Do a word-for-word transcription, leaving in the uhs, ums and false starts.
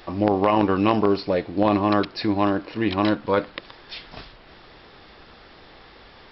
more rounder numbers like one hundred, two hundred, three hundred, but